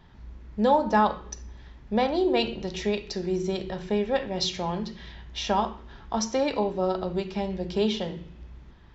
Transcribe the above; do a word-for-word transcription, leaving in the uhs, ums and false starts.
no doubt many make the trip to visit a favourite restaurant shop or stay over a weekend vacation